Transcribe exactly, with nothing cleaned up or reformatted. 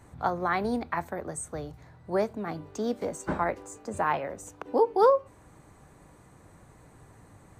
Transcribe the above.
aligning effortlessly with my deepest heart's desires. Woo woo!